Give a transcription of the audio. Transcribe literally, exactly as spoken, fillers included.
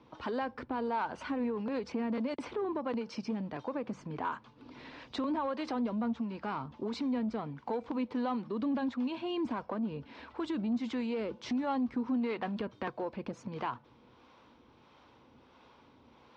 발라크발라 사용을 제한하는 새로운 법안을 지지한다고 밝혔습니다. 존 하워드 전 연방 총리가 오십 년 전 거프 위틀럼 노동당 총리 해임 사건이 호주 민주주의에 중요한 교훈을 남겼다고 밝혔습니다.